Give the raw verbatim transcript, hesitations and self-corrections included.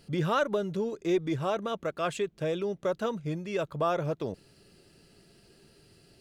બિહારબંધુ એ બિહારમાં પ્રકાશિત થયેલું પ્રથમ હિન્દી અખબાર હતું.